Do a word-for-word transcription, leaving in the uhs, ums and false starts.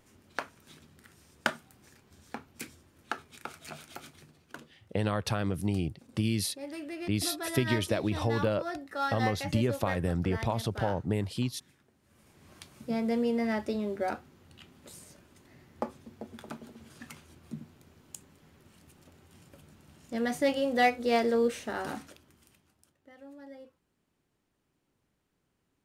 in our time of need. These these figures that we hold up, almost deify them. The Apostle Paul, man, he's... Yan, dami na natin yung drops. Yan, mas naging dark yellow siya.